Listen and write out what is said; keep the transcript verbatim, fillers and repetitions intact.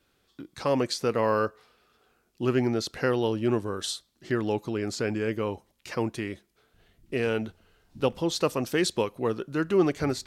comics that are living in this parallel universe here locally in San Diego County. And they'll post stuff on Facebook where they're doing the kind of